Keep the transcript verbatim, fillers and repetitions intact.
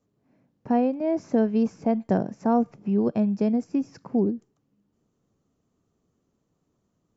Pioneer Service Centre South View and Genesis School